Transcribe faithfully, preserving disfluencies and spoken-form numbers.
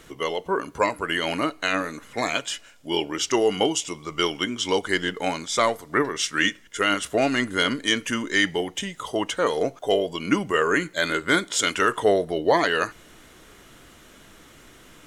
Developer and property owner Aaron Flatch will restore most of the buildings located on South River Street, transforming them into a boutique hotel called the Newberry, an event center called the Wire,